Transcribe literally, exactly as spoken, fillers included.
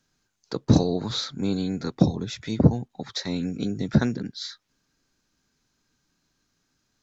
The Poles, meaning the Polish people, obtained independence.